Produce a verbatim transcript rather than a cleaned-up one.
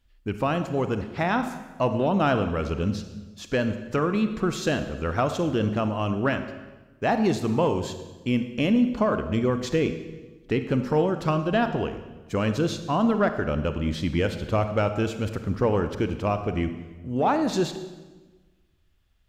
that finds more than half of Long Island residents spend thirty percent of their household income on rent. That is the most in any part of New York State. State Comptroller Tom DiNapoli joins us on the record on W C B S to talk about this. Mister Comptroller, it's good to talk with you. Why is this